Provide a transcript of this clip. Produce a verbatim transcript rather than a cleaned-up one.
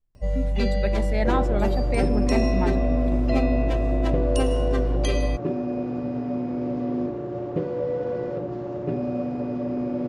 Ufficio, perché se no, se lo lascia aperto, il tempo mangia tutto.